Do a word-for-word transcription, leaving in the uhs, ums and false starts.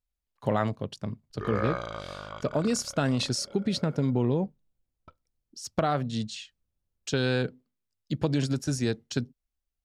kolanko czy tam cokolwiek, to on jest w stanie się skupić na tym bólu, sprawdzić czy i podjąć decyzję, czy